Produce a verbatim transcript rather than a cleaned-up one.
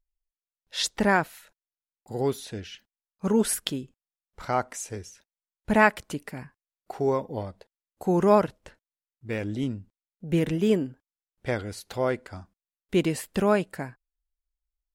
Штраф. Russisch. Русский. Praxis. Практика. Kurort. Курорт. Berlin. Берлин. Perestroika. Перестройка.